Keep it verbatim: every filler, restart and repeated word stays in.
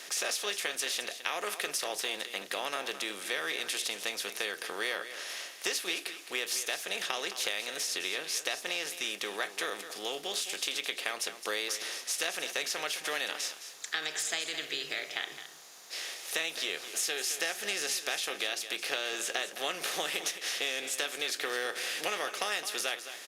successfully transitioned out of consulting and gone on to do very interesting things with their career. This week, we have Stephanie Holly Chang in the studio. Stephanie is the Director of Global Strategic Accounts at Braze. Stephanie, thanks so much for joining us. I'm excited to be here, Ken. Thank you. So Stephanie's a special guest because at one point in Stephanie's career, one of our clients was